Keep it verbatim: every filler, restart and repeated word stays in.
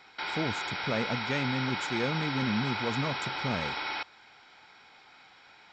Forced to play a game in which the only winning move was not to play.